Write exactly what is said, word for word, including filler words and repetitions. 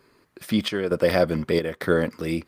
feature that they have in beta currently